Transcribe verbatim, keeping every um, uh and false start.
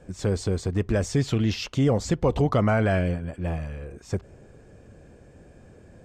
se, se, se déplacer sur l'échiquier. On ne sait pas trop comment la, la, la, cette